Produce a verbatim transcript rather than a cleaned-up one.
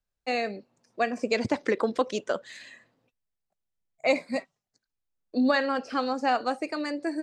Em, bueno, si quieres te explico un poquito. Eh, bueno, chamo, o sea, básicamente